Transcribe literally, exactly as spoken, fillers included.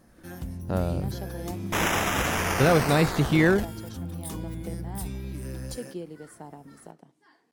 Uh, so that was nice to hear.